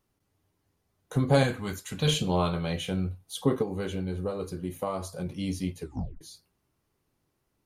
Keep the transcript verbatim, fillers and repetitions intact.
Compared with traditional animation, Squiggle Vision is relatively fast and easy to use.